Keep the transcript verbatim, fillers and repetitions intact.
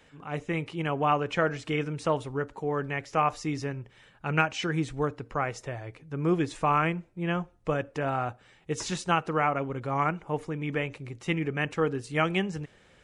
I think, you know, while the Chargers gave themselves a ripcord next offseason, I'm not sure he's worth the price tag. The move is fine, you know, but uh, it's just not the route I would have gone. Hopefully Mebank can continue to mentor this youngins. And